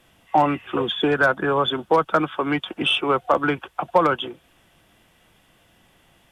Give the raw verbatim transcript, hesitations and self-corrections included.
on to say that it was important for me to issue a public apology.